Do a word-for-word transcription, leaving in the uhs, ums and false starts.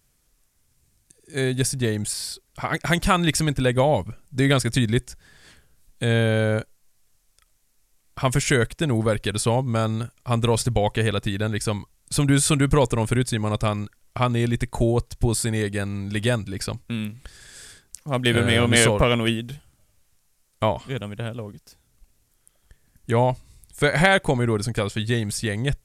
eh, Jesse James han, han kan liksom inte lägga av. Det är ganska tydligt. Eh, han försökte nog, verkade det som, men han dras tillbaka hela tiden liksom. Som du, som du pratade om förut, Simon, att han, han är lite kåt på sin egen legend liksom. Mm. Han blir väl mer och mer så... paranoid. Ja. Redan vid det här laget. Ja, för här kommer ju då det som kallas för James-gänget.